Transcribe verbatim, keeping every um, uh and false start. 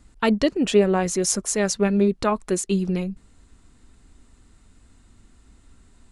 I didn't realize your success when we talked this evening.